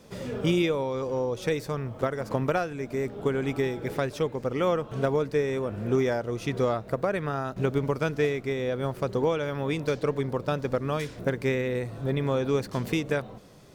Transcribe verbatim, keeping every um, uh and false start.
Io o Jason Vargas con Bradley, che è quello lì che, che fa il gioco per loro. Da volte bueno, lui è riuscito a scappare, ma lo più importante è che abbiamo fatto gol, abbiamo vinto, è troppo importante per noi perché venimmo da due sconfitte.